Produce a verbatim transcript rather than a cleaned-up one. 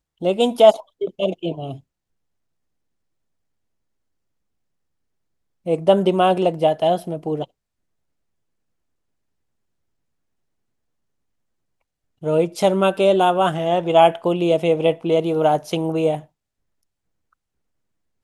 लेकिन चेस बेकार गेम है। एकदम दिमाग लग जाता है उसमें पूरा। रोहित शर्मा के अलावा है विराट कोहली है फेवरेट प्लेयर, युवराज सिंह भी है।